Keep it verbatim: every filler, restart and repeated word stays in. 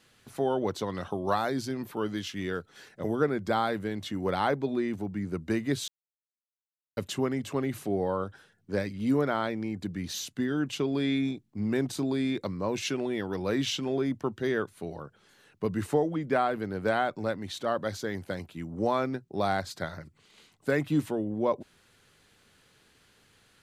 for, what's on the horizon for this year, and we're going to dive into what I believe will be the biggest of twenty twenty-four that you and I need to be spiritually, mentally, emotionally, and relationally prepared for. But before we dive into that, let me start by saying thank you one last time. Thank you for what